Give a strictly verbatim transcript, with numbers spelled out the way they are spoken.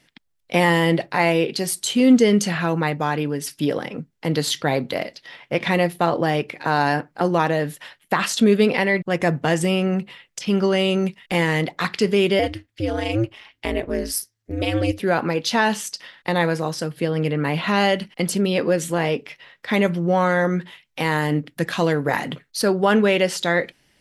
And I just tuned into how my body was feeling and described it. It kind of felt like uh, a lot of fast moving energy, like a buzzing, tingling, and activated feeling. And it was mainly throughout my chest. And I was also feeling it in my head. And to me, it was like kind of warm and the color red. So one way to start